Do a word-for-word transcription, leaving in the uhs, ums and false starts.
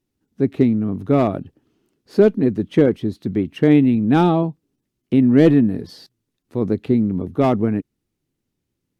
the kingdom of God. Certainly the church is to be training now in readiness for the kingdom of God when it